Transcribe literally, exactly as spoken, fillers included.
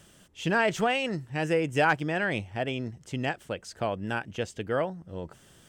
Shania Twain has a documentary heading to Netflix called Not Just a Girl. It will